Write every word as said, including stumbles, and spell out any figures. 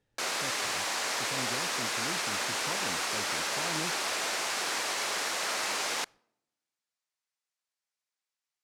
To find lasting solutions to problems facing farmers